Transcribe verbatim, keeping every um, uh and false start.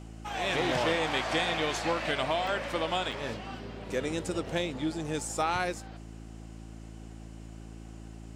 A J McDaniels working hard for the money. Getting into the paint, using his size